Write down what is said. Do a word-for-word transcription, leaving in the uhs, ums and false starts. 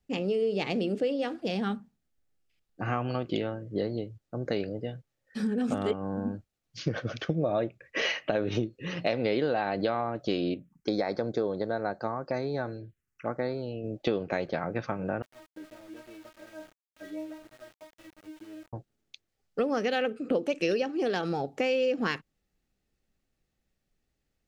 Hạn như dạy miễn phí giống vậy không? À, không đâu chị ơi, dễ gì, đóng tiền nữa chứ. Đóng ờ... tiền. Đúng rồi, tại vì em nghĩ là do chị chị dạy trong trường cho nên là có cái um, có cái trường tài trợ cái phần đó. Đúng rồi, cái đó thuộc cái kiểu giống như là một cái hoạt